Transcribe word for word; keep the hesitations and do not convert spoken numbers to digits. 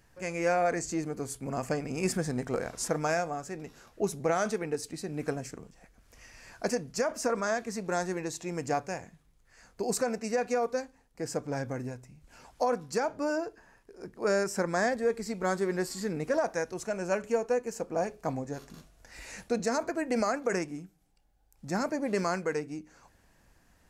कहेंगे यार इस चीज़ में तो मुनाफा ही नहीं है, इसमें से निकलो यार, सरमाया वहाँ से उस ब्रांच ऑफ इंडस्ट्री से निकलना शुरू हो जाएगा। अच्छा, जब सरमाया किसी ब्रांच ऑफ इंडस्ट्री में जाता है तो उसका नतीजा क्या होता है कि सप्लाई बढ़ जाती है, और जब सरमाया जो है किसी ब्रांच ऑफ इंडस्ट्री से निकल आता है तो उसका रिजल्ट क्या होता है कि सप्लाई कम हो जाती है। तो जहाँ पे भी डिमांड बढ़ेगी, जहाँ पे भी डिमांड बढ़ेगी